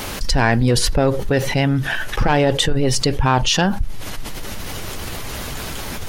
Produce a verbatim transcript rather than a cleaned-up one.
time you spoke with him prior to his departure?